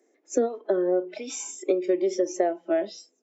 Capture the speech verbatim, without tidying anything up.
So, uh, please introduce yourself first.